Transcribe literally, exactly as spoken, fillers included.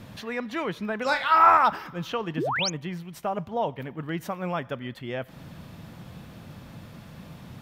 actually am Jewish. And they'd be like, ah! Then surely disappointed, Jesus would start a blog, and it would read something like W T F.